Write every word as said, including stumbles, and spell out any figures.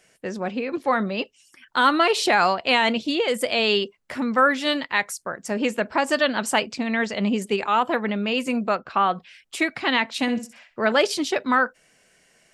is what he informed me, on my show. And he is a conversion expert. So he's the president of Site Tuners, and he's the author of an amazing book called True Connections, Relationship Mark